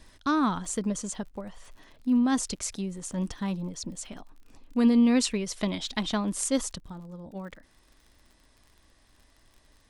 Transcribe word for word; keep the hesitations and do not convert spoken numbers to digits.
"Ah," said Missus Hepworth, "you must excuse this untidiness, Miss Hale. When the nursery is finished, I shall insist upon a little order."